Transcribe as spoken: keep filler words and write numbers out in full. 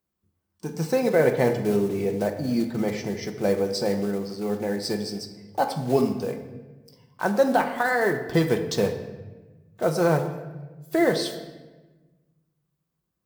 The, the thing about accountability and that E U commissioners should play by the same rules as ordinary citizens, that's one thing. And then the hard pivot to, because a fierce